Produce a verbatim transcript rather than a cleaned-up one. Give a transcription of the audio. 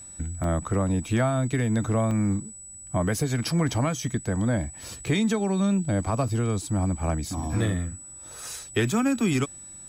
음. 어, 그런 이 뒤안길에 있는 그런 어, 메시지를 충분히 전할 수 있기 때문에 개인적으로는 네, 받아들여졌으면 하는 바람이 있습니다. 아, 네. 예전에도 이런